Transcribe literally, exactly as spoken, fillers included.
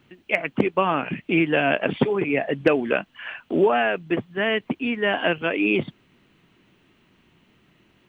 الاعتبار إلى سوريا الدولة، وبالذات إلى الرئيس